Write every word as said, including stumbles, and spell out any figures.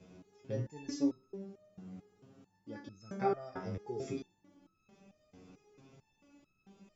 Pete so Yakizakana and coffee.